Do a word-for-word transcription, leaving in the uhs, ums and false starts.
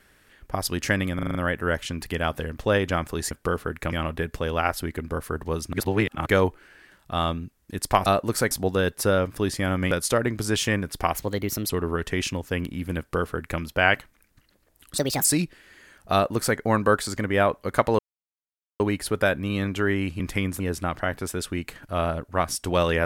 possibly trending in the right direction to get out there and play. John Feliciano Burford Campiano did play last week, and Burford was not go. Um, it's possible. Uh, looks like that uh, Feliciano made that starting position. It's possible they do some sort of rotational thing, even if Burford comes back. So we shall see. Uh, looks like Oren Burks is going to be out a couple of weeks with that knee injury. He maintains he has not practiced this week. Uh, Ross Dwelly